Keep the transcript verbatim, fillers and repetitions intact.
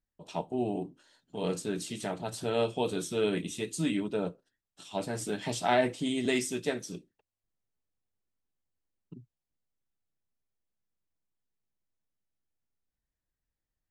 跑步，或者是骑脚踏车，或者是一些自由的，好像是 H I I T 类似这样子。